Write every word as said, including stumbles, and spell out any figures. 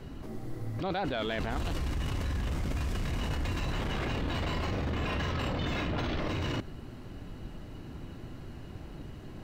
Not that deadly, apparently.